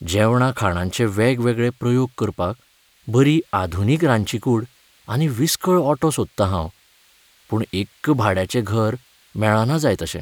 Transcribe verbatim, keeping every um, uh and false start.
जेवणा खाणांचे वेगवेगळे प्रयोग करपाक बरी आधुनीक रांदचीकूड आनी विसकळ ओटो सोदतां हांव, पूण एक्क भाड्याचें घर मेळना जाय तशें.